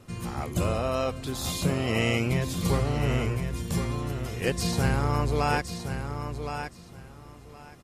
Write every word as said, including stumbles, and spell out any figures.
I love to sing, it's swing, it sounds like, sounds like